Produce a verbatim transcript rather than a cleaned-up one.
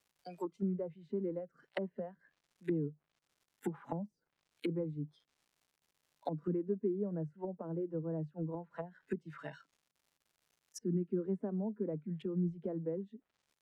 On continue d'afficher les lettres F R, B E, pour France et Belgique. Entre les deux pays, on a souvent parlé de relations grand frère, petit frère. Ce n'est que récemment que la culture musicale belge